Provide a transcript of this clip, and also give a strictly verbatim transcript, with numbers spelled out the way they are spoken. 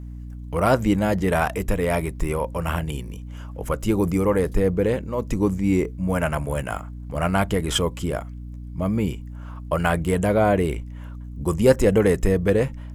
Ũrathiĩ na njĩra ĩtarĩ ya gĩtĩo ona hanini. Ũbatiĩ gũthiĩ ũrorete mbere no ti gũthiĩ mwena na mwena. Mwana nake agĩcokia, mami, ona ngĩendaga rĩ, ngũthiĩ atĩa ndorete mbere